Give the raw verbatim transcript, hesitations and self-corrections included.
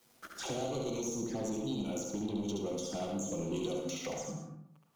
Färber benutzen Casein als Bindemittel beim Färben von Leder und Stoffen.